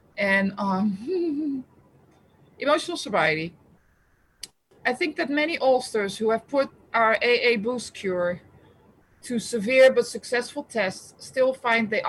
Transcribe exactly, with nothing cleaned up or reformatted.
and um, emotional sobriety. I think that many oldsters who have put our A A Boost Cure to severe but successful tests still find they